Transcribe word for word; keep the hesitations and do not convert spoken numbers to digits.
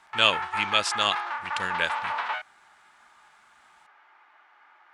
No, he must not, returned Ethne.